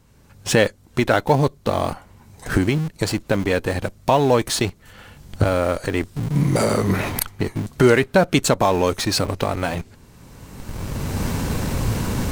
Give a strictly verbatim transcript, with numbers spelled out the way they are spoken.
Se pitää kohottaa hyvin ja sitten vielä tehdä palloiksi, öö, eli öö, pyörittää pizzapalloiksi, sanotaan näin.